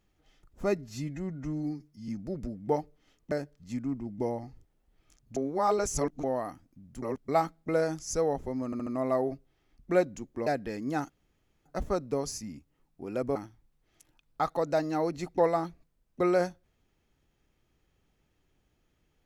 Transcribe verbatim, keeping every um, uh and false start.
ƒe dziɖuɖu yi bubu gbɔ kple dziɖuɖu gbɔ. Wɔwɔ ale sɔgbɔa dukplɔla kple sewɔƒemenɔlawo kple dukplɔla ɖe nya eƒe dɔ si wòle be akɔdanyawo dzikpɔla kple